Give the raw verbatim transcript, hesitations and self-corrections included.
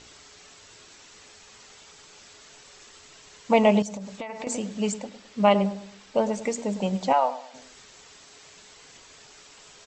Bueno, listo, claro que sí, listo. Vale. Entonces que estés bien, chao.